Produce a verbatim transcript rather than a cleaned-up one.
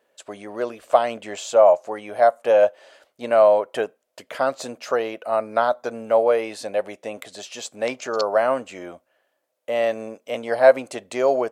It's where you really find yourself, where you have to, you know, to, to concentrate on not the noise and everything, because it's just nature around you. And and you're having to deal with